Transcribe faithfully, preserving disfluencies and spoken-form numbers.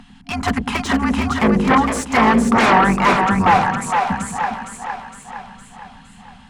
Into the kitchen with you and don't stand staring after lights.